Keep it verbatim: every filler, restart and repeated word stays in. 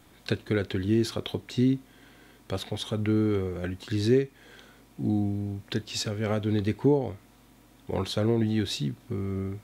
Peut-être que l'atelier sera trop petit, parce qu'on sera deux à l'utiliser, ou peut-être qu'il servira à donner des cours. Bon, le salon, lui aussi, peut,